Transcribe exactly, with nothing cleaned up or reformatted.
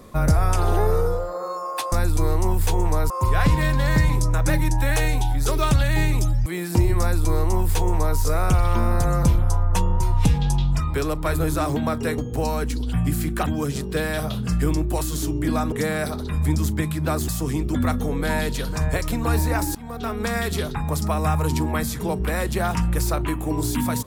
Mas vamos fumar. E aí, neném, na bag tem visão do além. Vizinho, mas vamos fumaçar. Pela paz nós arruma até o pódio e fica ruas de terra. Eu não posso subir lá no guerra, vindo os pequidas sorrindo pra comédia. É que nós é acima da média, com as palavras de uma enciclopédia. Quer saber como se faz